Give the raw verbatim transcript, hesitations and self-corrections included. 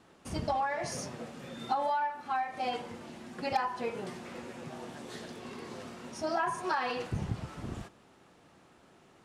Visitors, a warm-hearted good afternoon. So last night,